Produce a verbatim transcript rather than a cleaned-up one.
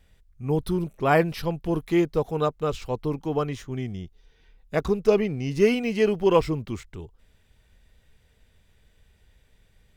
নতুন ক্লায়েন্ট সম্পর্কে তখন আপনার সতর্কবাণী শুনিনি, এখন তো আমি নিজেই নিজের উপর অসন্তুষ্ট।